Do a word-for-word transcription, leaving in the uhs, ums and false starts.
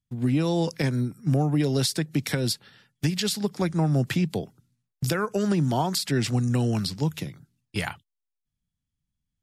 real and more realistic because they just look like normal people. They're only monsters when no one's looking. Yeah.